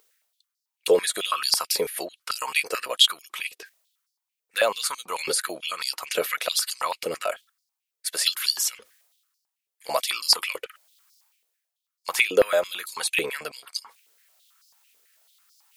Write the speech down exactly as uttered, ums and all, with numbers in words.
Tommy skulle aldrig ha satt sin fot där om det inte hade varit skolplikt. Det enda som är bra med skolan är att han träffar klasskamraterna där. Speciellt Flisen. Och Matilda såklart. Matilda och Emily kommer springande mot dem.